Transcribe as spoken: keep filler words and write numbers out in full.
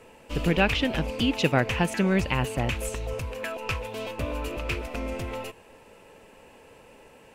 the production of each of our customers' assets.